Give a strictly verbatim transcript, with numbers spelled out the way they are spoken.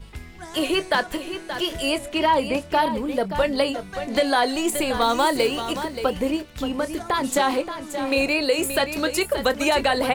ਇਹ ਤੱਥ ਕਿ ਇਸ ਕਿਰਾਏ ਦੇ ਘਰ ਨੂੰ ਲੱਭਣ ਲਈ ਦਲਾਲੀ ਸੇਵਾਵਾਂ ਲਈ ਇੱਕ ਪੱਧਰੀ ਕੀਮਤ ਢਾਂਚਾ ਹੈ, ਮੇਰੇ ਲਈ ਸੱਚਮੁੱਚ ਇੱਕ ਵਧੀਆ ਗੱਲ ਹੈ।